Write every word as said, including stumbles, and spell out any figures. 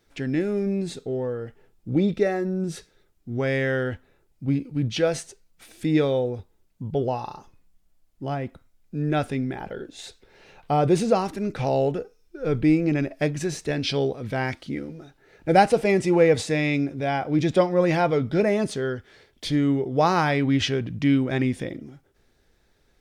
afternoons or weekends where we we just feel blah, like nothing matters. Uh, this is often called uh, being in an existential vacuum. Now, that's a fancy way of saying that we just don't really have a good answer to why we should do anything.